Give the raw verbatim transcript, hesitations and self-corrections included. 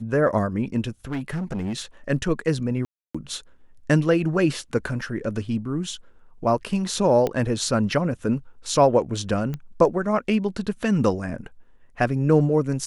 their army into three companies and took as many roads, and laid waste the country of the Hebrews, while King Saul and his son Jonathan saw what was done, but were not able to defend the land, having no more than